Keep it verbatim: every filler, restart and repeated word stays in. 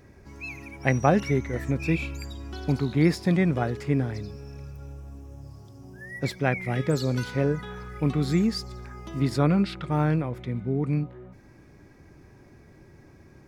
Ein Waldweg öffnet sich und du gehst in den Wald hinein. Es bleibt weiter sonnig hell und du siehst, wie Sonnenstrahlen auf dem Boden